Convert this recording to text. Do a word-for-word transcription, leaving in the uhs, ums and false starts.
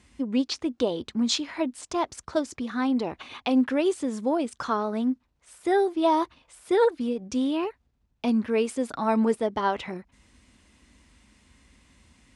She reached the gate when she heard steps close behind her and Grace's voice calling, "Sylvia, Sylvia, dear," and Grace's arm was about her.